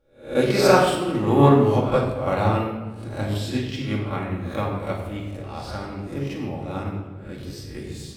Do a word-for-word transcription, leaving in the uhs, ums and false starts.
أکِس اکھ سُنٛد لول محبت بڑان تہٕ تَمہِ سۭتۍ چھِ یِم پنٕنۍ غم تفریٖق تہِ آسان تِم چھِ مۄکلان أکِس بیٚیِس